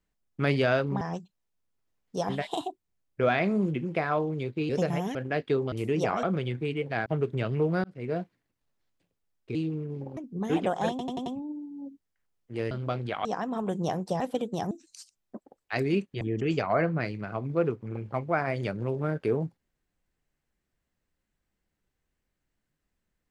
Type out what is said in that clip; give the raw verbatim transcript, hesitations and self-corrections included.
Mà giờ Mà dạ. mình đã đồ án đỉnh cao nhiều khi Thì ta thấy hả? mình ra trường mà nhiều đứa Giỏi. giỏi mà nhiều khi đi là không được nhận luôn á, thì có kiểu Má đứa đồ giỏi án giờ bằng giỏi giỏi mà không được nhận, chả phải được nhận. ai biết nhiều đứa giỏi lắm mày mà không có được, không có ai nhận luôn á, kiểu